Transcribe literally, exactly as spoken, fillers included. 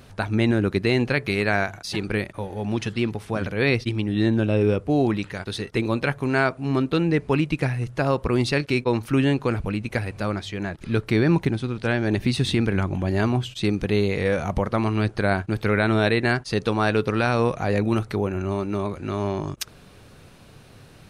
Estás menos de lo que te entra, que era siempre, o, o mucho tiempo fue al revés, disminuyendo la deuda pública. Entonces te encontrás con una, un montón de políticas de Estado provincial que confluyen con las políticas de Estado nacional. Los que vemos que nosotros traen beneficios siempre los acompañamos, siempre eh, aportamos nuestra nuestro grano de arena, se toma del otro lado. Hay algunos que bueno, no, no, no